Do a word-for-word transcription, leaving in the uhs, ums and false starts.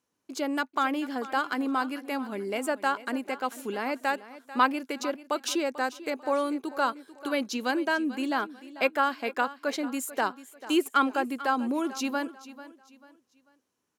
जेन्ना पाणी घालता आनी मागीर तें व्हडलें जाता आनी तेका फुलां येतात मागीर तेचेर पक्षी येतात तें पळोवन तुका तुवें जिवनदान दिलां एका हेका कशें दिसता तीच आमकां दिता मूळ जीवन